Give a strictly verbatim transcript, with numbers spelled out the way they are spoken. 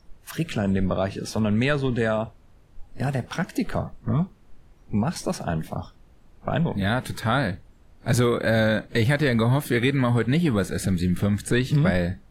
Frickler in dem Bereich ist, sondern mehr so der, ja, der Praktiker. Ne? Du machst das einfach. Beeindruckend. Ja, total. Also, äh, ich hatte ja gehofft, wir reden mal heute nicht über das S M siebenundfünfzig, mhm. weil